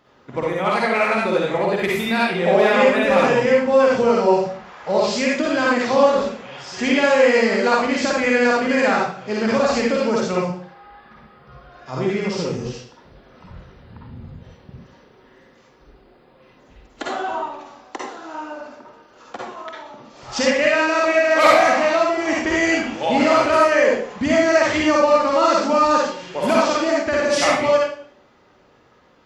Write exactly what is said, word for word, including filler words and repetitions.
Porque me vas a acabar hablando del robot de piscina y me voy a poner de tiempo de juego. Os siento en la mejor fila de la prisa de la primera. El mejor asiento es vuestro. Abrid bien los oídos. Se queda en la primera de Omnispin y otra vez bien elegido por Tomás Guas. Los oyentes de tiempo.